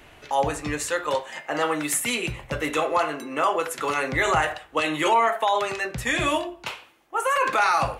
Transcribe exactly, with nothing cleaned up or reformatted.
always in your circle, and then when you see that they don't want to know what's going on in your life when you're following them too, what's that about?